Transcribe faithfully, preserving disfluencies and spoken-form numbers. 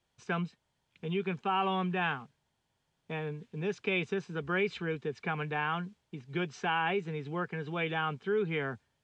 systems, and you can follow them down. And in this case, this is a brace root that's coming down. He's good size, and he's working his way down through here.